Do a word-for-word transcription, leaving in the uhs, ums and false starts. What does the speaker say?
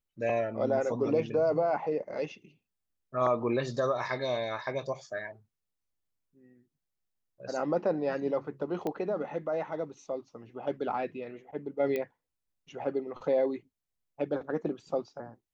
ده من ولا انا الجلاش مفضلين ده بقى حي... عشقي. اه، الجلاش ده بقى حاجة حاجة تحفة يعني. مم. انا بس. عامه يعني لو في الطبيخ وكده بحب اي حاجه بالصلصه، مش بحب العادي يعني، مش بحب الباميه، مش بحب الملوخيه قوي، بحب الحاجات اللي بالصلصه يعني.